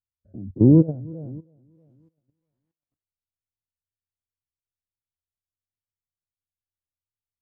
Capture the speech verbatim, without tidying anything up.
Cultura.